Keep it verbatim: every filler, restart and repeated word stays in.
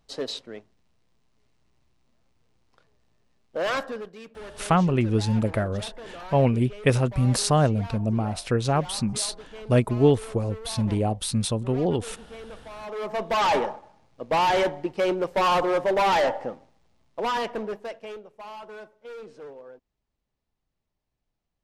history. After the deportation, family was in the garret, only it had been silent in the master's absence, like wolf whelps in the absence of the wolf. Became the father of Abiad. Abiad became the father of Eliakim. Eliakim became the father of Azor.